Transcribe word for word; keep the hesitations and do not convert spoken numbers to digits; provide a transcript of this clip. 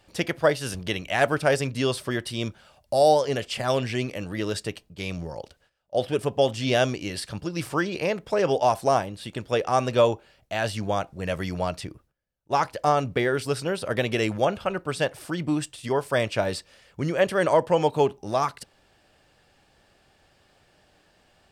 ticket prices, and getting advertising deals for your team, all in a challenging and realistic game world. Ultimate Football G M is completely free and playable offline, so you can play on the go as you want, whenever you want to. Locked On Bears listeners are going to get a one hundred percent free boost to your franchise when you enter in our promo code LOCKED